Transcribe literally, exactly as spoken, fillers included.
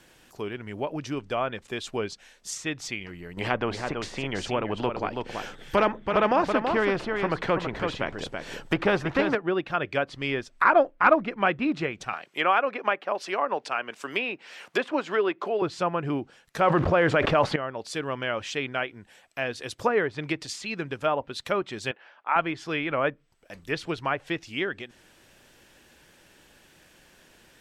included. I mean, what would you have done if this was Sid's senior year and you had those, had those seniors, seniors, what it would look, like. look like? But I'm, but, but I'm also, but I'm curious, also curious from a coaching, from a coaching perspective. perspective. Because the because thing that really kind of guts me is I don't I don't get my D J time. You know, I don't get my Kelsey Arnold time. And for me, this was really cool as someone who covered players like Kelsey Arnold, Sid Romero, Shea Knighton as, as players and get to see them develop as coaches. And obviously, you know, I, this was my fifth year getting